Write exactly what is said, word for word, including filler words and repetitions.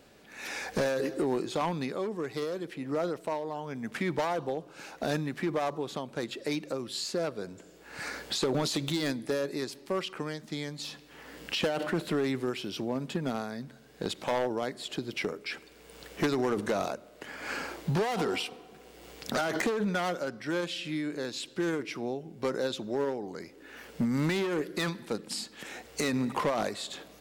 Uh, it was on the overhead. If you'd rather follow along in your Pew Bible, in your Pew Bible, it's on page eight oh seven. So once again, that is First Corinthians chapter three, verses one to nine, as Paul writes to the church. Hear the word of God. Brothers, I could not address you as spiritual, but as worldly, mere infants in Christ.